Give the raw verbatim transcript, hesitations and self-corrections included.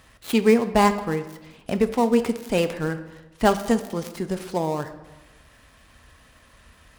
She reeled backwards, and before we could save her, fell senseless to the floor.